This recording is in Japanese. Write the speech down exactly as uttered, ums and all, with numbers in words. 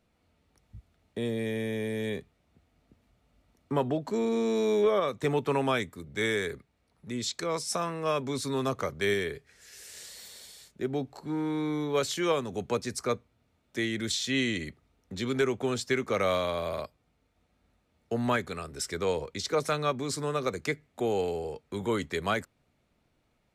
えー、まあ僕は手元のマイクで、で、石川さんがブースの中で、で、僕は手話のごっぱち使っているし、自分で録音してるから、オンマイクなんですけど、石川さんがブースの中で結構動いてマイク、